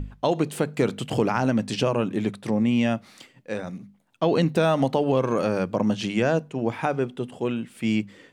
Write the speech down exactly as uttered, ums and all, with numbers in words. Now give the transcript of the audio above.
أو بتفكر تدخل عالم التجارة الإلكترونية، أو أنت مطور برمجيات وحابب تدخل في